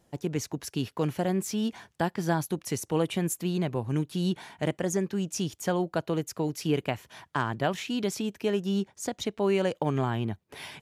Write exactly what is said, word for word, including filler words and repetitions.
biskupských konferencí, tak zástupci společenství nebo hnutí reprezentujících celou katolickou církev a další desítky lidí se připojili online.